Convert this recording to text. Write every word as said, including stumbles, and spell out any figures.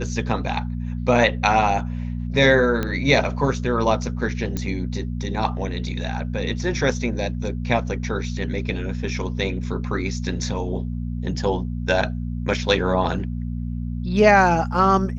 to come back. But uh, there, yeah, of course, there were lots of Christians who did, did not want to do that. But it's interesting that the Catholic Church didn't make it an official thing for priests until until that much later on. Yeah, um,